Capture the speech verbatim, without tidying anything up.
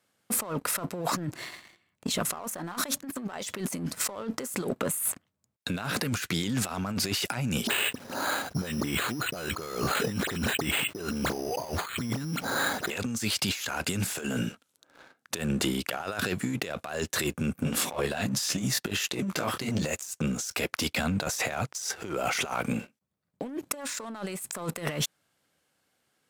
Erfolg verbuchen. Die Schaffhauser Nachrichten zum Beispiel sind voll des Lobes. Nach dem Spiel war man sich einig. Wenn die Fußballgirls inskünftig irgendwo aufspielen, werden sich die Stadien füllen. Denn die Gala-Revue der bald tretenden Fräuleins ließ bestimmt auch den letzten Skeptikern das Herz höher schlagen. Und der Journalist sollte recht